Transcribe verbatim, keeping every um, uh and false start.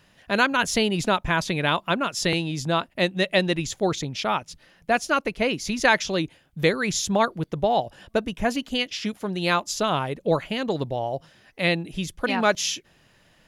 And I'm not saying he's not passing it out. I'm not saying he's not, and, th- and that he's forcing shots. That's not the case. He's actually very smart with the ball. But because he can't shoot from the outside or handle the ball, and he's pretty yeah. much